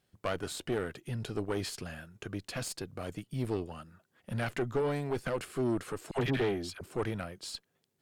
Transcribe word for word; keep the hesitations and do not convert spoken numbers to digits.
by the Spirit into the wasteland to be tested by the evil one. And after going without food for forty days and forty nights,